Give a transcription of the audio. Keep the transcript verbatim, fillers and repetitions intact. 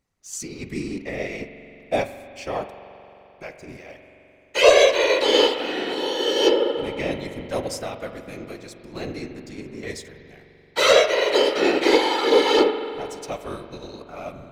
C, B, A, F sharp, back to the A. And again, you can double stop everything by just blending the D and the A string there. That's a tougher little um,